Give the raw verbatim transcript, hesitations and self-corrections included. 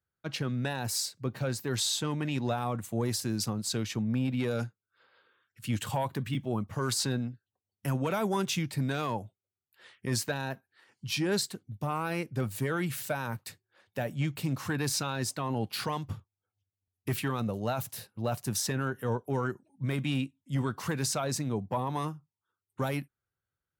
such a mess because there's so many loud voices on social media, if you talk to people in person. And what I want you to know is that just by the very fact that you can criticize Donald Trump, if you're on the left, left of center, or, or maybe you were criticizing Obama, right?